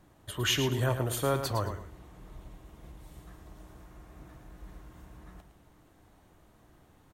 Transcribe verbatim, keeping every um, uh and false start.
This will surely happen a third time.